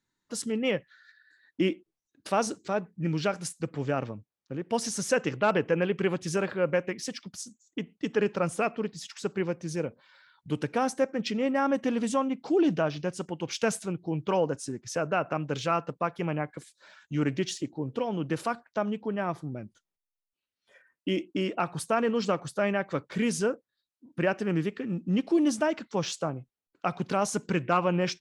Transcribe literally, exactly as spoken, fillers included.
да сме ние. И това, това не можах да, да повярвам. Нали? После се сетих, да бе, те нали, приватизираха Б Т Г, всичко, и, и ретрансляторите, всичко се приватизира. До така степен, че ние нямаме телевизионни кули даже, деца под обществен контрол, деца се вика. Сега да, там държавата пак има някакъв юридически контрол, но де-факто там никой няма в момента. И, и ако стане нужда, ако стане някаква криза, приятелят ми вика, никой не знае какво ще стане. Ако трябва да се предава нещо